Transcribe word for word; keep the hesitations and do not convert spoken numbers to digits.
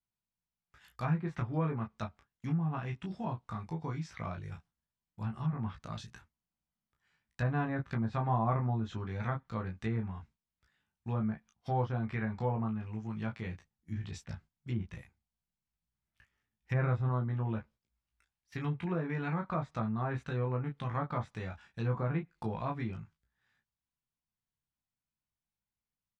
Kaikesta huolimatta Jumala ei tuhoakaan koko Israelia, vaan armahtaa sitä. Tänään jatkamme samaa armollisuuden ja rakkauden teemaa. Luemme Hosean kirjan kolmannen luvun jakeet yhdestä viiteen. Herra sanoi minulle, sinun tulee vielä rakastaa naista, jolla nyt on rakastaja ja joka rikkoo avion.